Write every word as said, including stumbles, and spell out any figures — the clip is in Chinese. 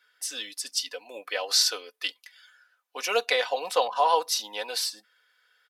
至于自己的目标设定。我觉得给洪总好好几年的时间，